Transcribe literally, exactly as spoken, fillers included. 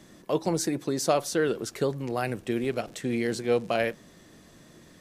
Oklahoma City police officer that was killed in the line of duty about two years ago by